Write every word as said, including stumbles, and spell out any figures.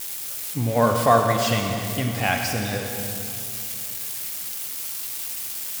more far-reaching impacts than it